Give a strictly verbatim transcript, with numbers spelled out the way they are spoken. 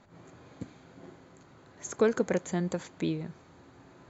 сколько процентов в пиве